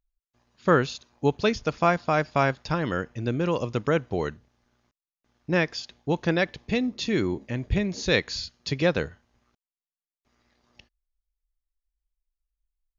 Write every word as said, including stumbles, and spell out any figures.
First, we'll place the five five five timer in the middle of the breadboard. Next, we'll connect pin two and pin six together.